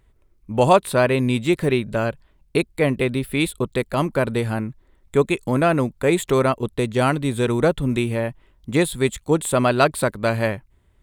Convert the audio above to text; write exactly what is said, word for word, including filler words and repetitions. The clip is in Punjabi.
ਬਹੁਤ ਸਾਰੇ ਨਿੱਜੀ ਖਰੀਦਦਾਰ ਇੱਕ ਘੰਟੇ ਦੀ ਫੀਸ ਉੱਤੇ ਕੰਮ ਕਰਦੇ ਹਨ ਕਿਉਂਕਿ ਉਨ੍ਹਾਂ ਨੂੰ ਕਈ ਸਟੋਰਾਂ ਉੱਤੇ ਜਾਣ ਦੀ ਜ਼ਰੂਰਤ ਹੁੰਦੀ ਹੈ ਜਿਸ ਵਿੱਚ ਕੁਝ ਸਮਾਂ ਲੱਗ ਸਕਦਾ ਹੈ।